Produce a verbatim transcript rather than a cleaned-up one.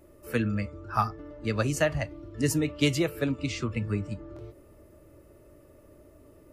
Film में। हाँ, ये वही सेट है जिसमें केजीएफ फिल्म की शूटिंग हुई थी।